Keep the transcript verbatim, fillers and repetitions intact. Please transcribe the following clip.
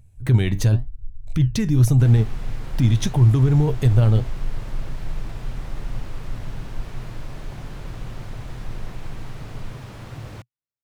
ഒക്കെ മേടിച്ചാൽ പിറ്റേ ദിവസം തന്നെ തിരിച്ചു കൊണ്ടുവരുമോ എന്നാണ്.